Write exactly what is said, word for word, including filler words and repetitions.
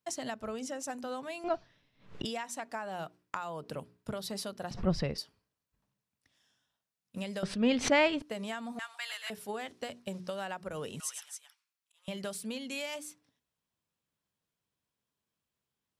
en la provincia de Santo Domingo y ha sacado a otro, proceso tras proceso. En el dos mil seis teníamos un P L D fuerte en toda la provincia. En el dos mil diez